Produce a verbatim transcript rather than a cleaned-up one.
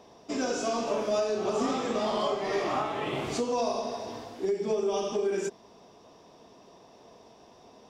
सुबह एक दो रात को मेरे